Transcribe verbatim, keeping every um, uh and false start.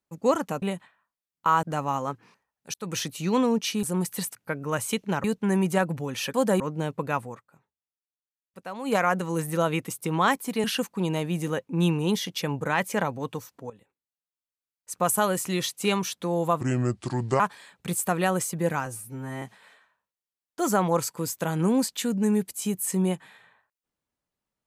В город отдали, а давала, чтобы шитью научить за мастерство, как гласит народ, на медяк больше, вот народная поговорка. Потому я радовалась деловитости матери, вышивку ненавидела не меньше, чем братья работу в поле. Спасалась лишь тем, что во время труда представляла себе разное. То заморскую страну с чудными птицами,